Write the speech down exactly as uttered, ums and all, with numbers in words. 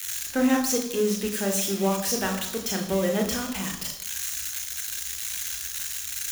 Perhaps it is because he walks about the temple in a top hat.